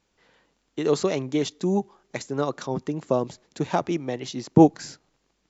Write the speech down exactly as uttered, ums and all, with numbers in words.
it also engaged two external accounting firms to help it manage its books